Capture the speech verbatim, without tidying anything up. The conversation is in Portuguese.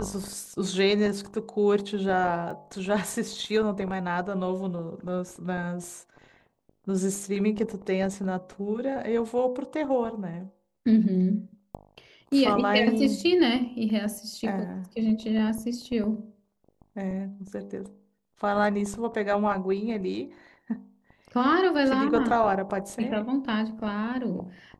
os, os gêneros que tu curte, já, tu já assistiu, não tem mais nada novo no- nos, nas, nos streaming que tu tem assinatura, eu vou pro terror, né? Uhum. E, e Falar em. reassistir, né? E reassistir coisas É, que a gente já assistiu. é, com certeza. Falar nisso, vou pegar uma aguinha ali. Claro, vai Te lá. ligo outra hora, pode Fica à ser? vontade, claro.